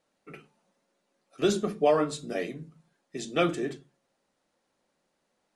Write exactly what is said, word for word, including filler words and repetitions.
Elizabeth Warren's name is noted